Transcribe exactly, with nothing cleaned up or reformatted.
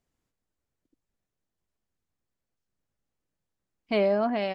Hiểu hiểu.